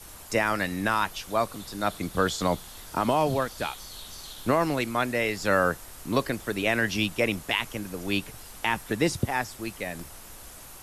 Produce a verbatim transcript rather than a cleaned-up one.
down a notch. Welcome to Nothing Personal. I'm all worked up. Normally Mondays are I'm looking for the energy, getting back into the week. After this past weekend,